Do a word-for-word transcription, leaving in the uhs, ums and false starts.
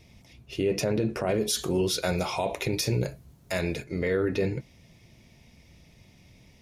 He attended private schools and the Hopkinton and Merredin